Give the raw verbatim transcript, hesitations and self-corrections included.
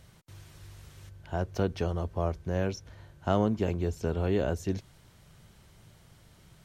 حتی جانا پارتنرز، همان گنگسترهای اصیل